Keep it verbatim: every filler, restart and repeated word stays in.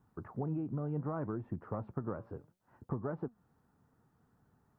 for twenty-eight million drivers who trust Progressive. Progressive